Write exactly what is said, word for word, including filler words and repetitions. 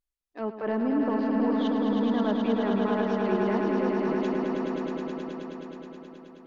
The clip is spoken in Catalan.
El parament dels murs combina la pedra amb marcs escairats i el totxo.